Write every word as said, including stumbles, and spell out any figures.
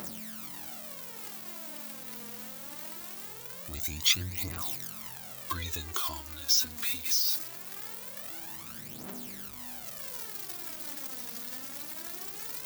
With each inhale, breathe in calmness and peace.